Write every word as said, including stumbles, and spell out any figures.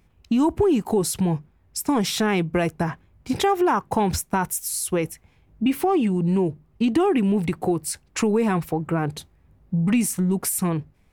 He open e coat small, sun shine brighter. The traveler come start to sweat. Before you know, he don remove the coat, throw away am for ground. Breeze look sun.